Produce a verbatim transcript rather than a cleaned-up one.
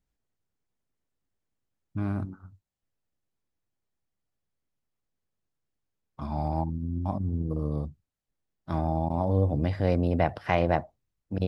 อ่าอ๋อเอออ๋อเออผมไม่เคยมีแบบใครแบบมี